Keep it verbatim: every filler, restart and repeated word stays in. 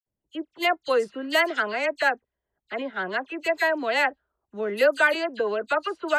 इतले पयसुल्ल्यान हांगां येतात आनी हांगां कितें काय म्हळ्यार व्हडल्यो गाडयो दवरपाकूच सुवात